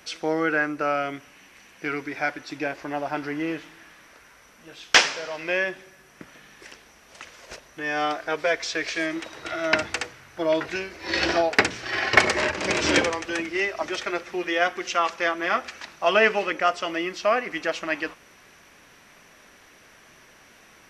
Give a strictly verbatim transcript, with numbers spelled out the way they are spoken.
forward, and um, it'll be happy to go for another hundred years. Just put that on there. Now our back section, uh, what I'll do is I'll finish what I'm doing here. I'm just going to pull the output shaft out now. I'll leave all the guts on the inside if you just want to get